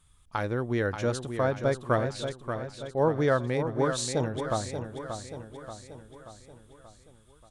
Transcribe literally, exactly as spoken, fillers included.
Either we are justified by Christ, or we are made worse sinners by him.